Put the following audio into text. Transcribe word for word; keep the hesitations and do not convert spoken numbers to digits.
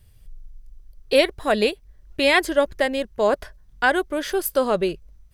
এর ফলে পেঁয়াজ রফতানির পথ আরও প্রশস্ত হবে।